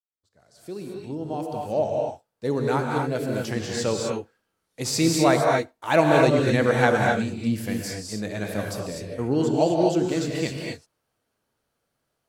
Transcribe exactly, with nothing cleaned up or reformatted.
Guys, Philly blew them off the ball. They were not good enough in the trenches. So it seems like, like I don't know that you can ever have an elite defense in the N F L today. The rules, all the rules are against you. You can't.